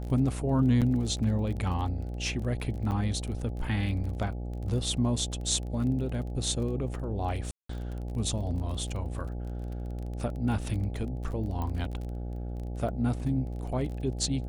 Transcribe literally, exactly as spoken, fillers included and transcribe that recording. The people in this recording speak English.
When the forenoon was nearly gone, she recognized with a pang that this most splendid episode of her life was almost over, that nothing could prolong it, that nothing quite its equal